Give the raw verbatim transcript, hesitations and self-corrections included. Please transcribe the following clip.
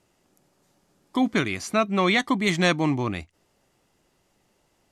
Koupil je snadno jako běžné bonbony.